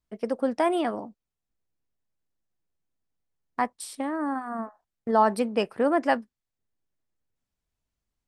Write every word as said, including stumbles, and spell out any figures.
करके तो खुलता नहीं है वो। अच्छा, लॉजिक देख रहे हो मतलब।